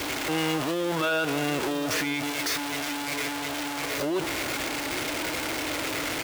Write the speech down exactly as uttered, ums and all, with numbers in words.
من أفك